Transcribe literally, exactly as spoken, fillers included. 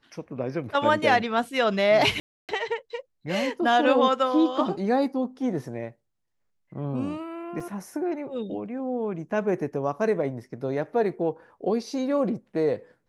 ちょっと大丈夫かなたまにありますよね。意外となるほど。意外と大きいですね。うん。で、さすがにお料理食べてて分かればいいんですけど、やっぱりこう、美味しい料理って、